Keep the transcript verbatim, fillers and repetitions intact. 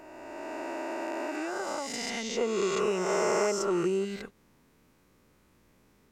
When to leave.